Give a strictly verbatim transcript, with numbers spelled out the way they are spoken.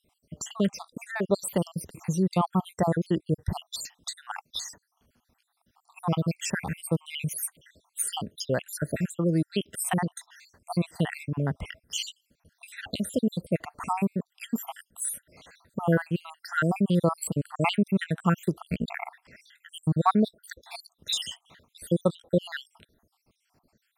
So take care of those things because you don't want to dilute your punch too much. You want to make sure it has a nice scent to it. So if it has a really deep scent, then you can add more pitch. Instead, you take a pine incense, or you know, cayenne needles and cayenne in a coffee grinder, and warm it with pitch with a little bit